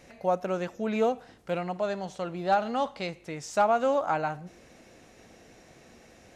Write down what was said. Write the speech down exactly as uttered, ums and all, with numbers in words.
cuatro de julio, pero no podemos olvidarnos que este sábado a las